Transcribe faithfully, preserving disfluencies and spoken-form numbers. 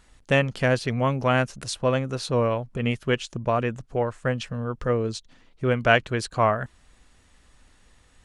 Then, casting one glance at the swelling of the soil, beneath which the body of the poor Frenchman reposed, he went back to his car.